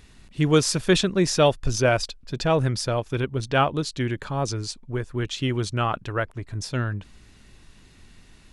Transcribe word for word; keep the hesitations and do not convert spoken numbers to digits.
He was sufficiently self-possessed to tell himself that it was doubtless due to causes with which he was not directly concerned.